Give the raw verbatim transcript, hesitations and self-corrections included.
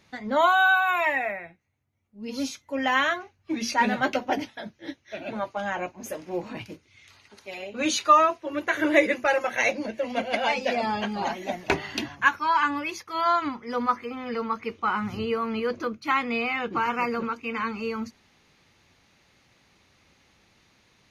Nor! Wish, wish ko lang, wish sana ko matupad ang mga pangarap mo sa buhay. Okay. Wish ko, pumunta ka ngayon para makain mo itong mga ayan. Ayan. Ako, ang wish ko, lumaking lumaki pa ang iyong YouTube channel para lumaki na ang iyong